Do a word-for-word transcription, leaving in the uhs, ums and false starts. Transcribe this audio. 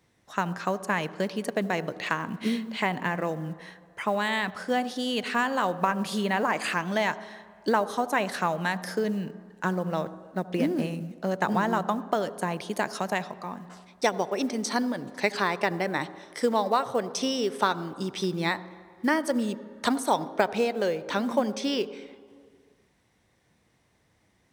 ความเข้าใจเพื่อที่จะเป็นใบเบิกทางแทนอารมณ์เพราะว่าเพื่อที่ถ้าเราบางทีนะหลายครั้งเลยอะเราเข้าใจเขามากขึ้นอารมณ์เราเราเปลี่ยนเองเออแต่ว่าเราต้องเปิดใจที่จะเข้าใจเขาก่อนอยากบอกว่า intention เหมือนคล้ายๆกันได้ไหมคือมองว่าคนที่ฟัง อี พี เนี้ยน่าจะมีทั้งสองประเภทเลยทั้งคนที่